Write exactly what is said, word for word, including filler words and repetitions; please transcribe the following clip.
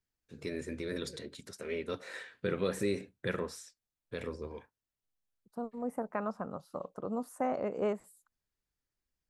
Tiene sentido de los chanchitos también y todo. Pero pues sí, perros, perros no. Son muy cercanos a nosotros. No sé, e- es